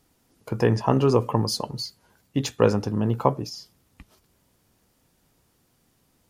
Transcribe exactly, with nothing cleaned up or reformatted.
Contains hundreds of chromosomes, each present in many copies.